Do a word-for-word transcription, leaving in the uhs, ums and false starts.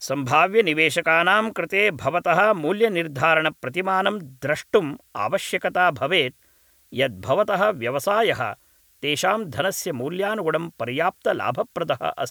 सम्भाव्यनिवेशकानां कृते भवतः मूल्यनिर्धारणप्रतिमानं द्रष्टुम् आवश्यकता भवेत् यत् भवतः व्यवसायः तेषां धनस्य मूल्यानुगुणं पर्याप्तलाभप्रदः अस्ति